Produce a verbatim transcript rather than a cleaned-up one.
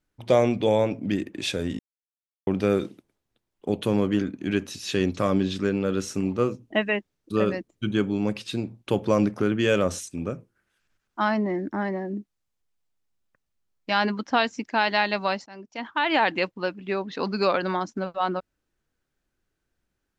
Hukuktan doğan bir şey. Orada otomobil üretici şeyin tamircilerin arasında Evet, da evet. stüdyo bulmak için toplandıkları bir yer aslında. Aynen, aynen. Yani bu tarz hikayelerle başlangıç. Yani her yerde yapılabiliyormuş. Onu gördüm aslında ben de.